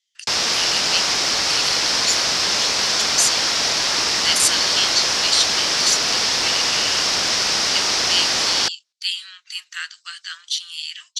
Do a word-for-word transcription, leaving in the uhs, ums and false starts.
Dessa linha de investimentos, é, eu meio que tenho tentado guardar um dinheiro